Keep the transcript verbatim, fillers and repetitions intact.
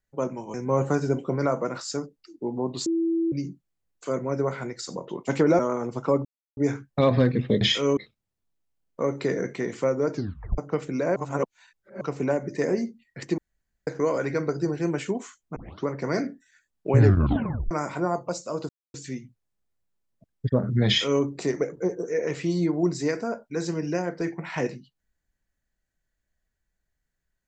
بقى المره المره اللي فاتت لما كنا بنلعب انا خسرت وبرضه دي، فالمره دي بقى هنكسب على طول. فاكر؟ لا انا فاكرك بيها. اه فاكر فاكر. اوكي اوكي فدلوقتي فكر في اللاعب فكر في اللاعب بتاعي، اكتب لك الورقه اللي جنبك دي من غير ما اشوف وانا كمان، وانا هنلعب بس اوت اوف ثلاثة. ماشي. اوكي في رول زياده، لازم اللاعب ده يكون حالي.